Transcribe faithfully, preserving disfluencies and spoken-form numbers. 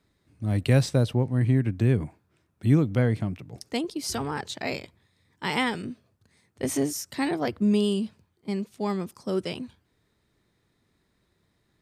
I guess that's what we're here to do. But you look very comfortable. Thank you so much. I I am. This is kind of like me in form of clothing.